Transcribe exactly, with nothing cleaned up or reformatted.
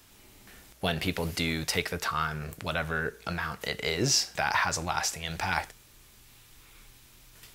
When people do take the time, whatever amount it is, that has a lasting impact.